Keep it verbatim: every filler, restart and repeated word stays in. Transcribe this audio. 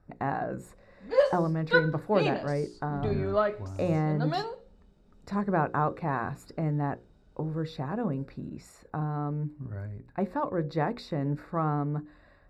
as elementary and before Venus. That, right? Um, Do you like wow. and cinnamon? Talk about outcast and that overshadowing piece. Um, right. I felt rejection from